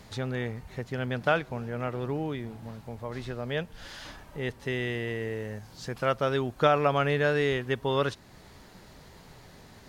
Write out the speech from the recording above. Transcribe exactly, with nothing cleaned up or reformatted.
de gestión ambiental con Leonardo Bru y bueno, con Fabricio también. Este, se trata de buscar la manera de, de poder